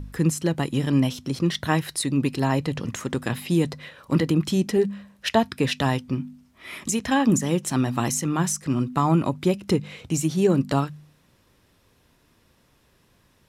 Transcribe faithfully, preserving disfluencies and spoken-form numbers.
Künstler bei ihren nächtlichen Streifzügen begleitet und fotografiert unter dem Titel »Stadtgestalten«. Sie tragen seltsame weiße Masken und bauen Objekte, die sie hier und dort